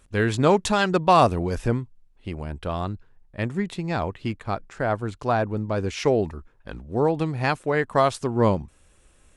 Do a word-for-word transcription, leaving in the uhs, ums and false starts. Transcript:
"There's no time to bother with him," he went on, and reaching out he caught Travers Gladwin by the shoulder and whirled him halfway across the room.